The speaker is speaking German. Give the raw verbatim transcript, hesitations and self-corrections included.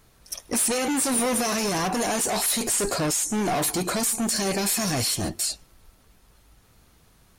Es werden sowohl variable als auch fixe Kosten auf die Kostenträger verrechnet.